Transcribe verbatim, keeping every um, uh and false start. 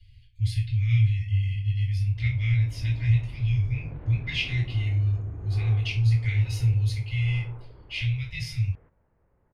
conceitual e, e de divisão do trabalho, etcétera, a gente falou, vamos, vamos pescar aqui o, os elementos musicais dessa música que chamam a atenção.